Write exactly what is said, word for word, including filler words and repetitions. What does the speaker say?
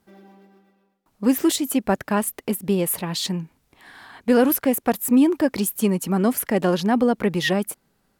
Вы слушаете подкаст эс би эс Russian. Белорусская спортсменка Кристина Тимановская должна была пробежать